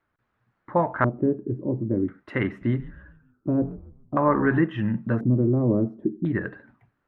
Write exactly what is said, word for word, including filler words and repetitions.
Pork cutlet is also very tasty, but our religion does not allow us to eat it.